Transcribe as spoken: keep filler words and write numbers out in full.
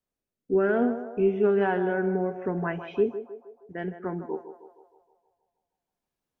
Well, usually I learn more from my sheep than from books.